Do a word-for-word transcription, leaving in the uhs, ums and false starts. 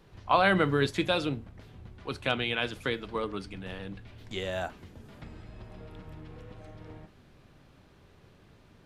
All I remember is two thousand was coming, and I was afraid the world was going to end. Yeah.